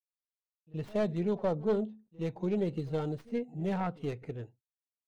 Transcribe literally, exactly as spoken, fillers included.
Li ser dîroka gund lêkolînekî zanistî nehatiye kirin.